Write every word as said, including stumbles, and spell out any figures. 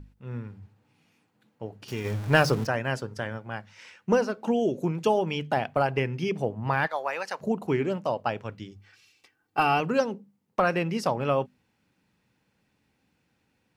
อืม โอเค น่าสนใจ น่าสนใจมาก ๆ เมื่อสักครู่คุณโจ้มีแตะประเด็นที่ผมมาร์กเอาไว้ว่าจะพูดคุยเรื่องต่อไปพอดี อ่า เรื่องประเด็นที่ สอง เนี่ยเรา